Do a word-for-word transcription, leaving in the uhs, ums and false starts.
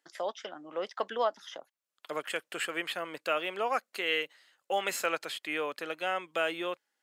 ההצעות שלנו לא התקבלו עד עכשיו. אבל כשהתושבים שם מתארים לא רק עומס על התשתיות, אלא גם בעיות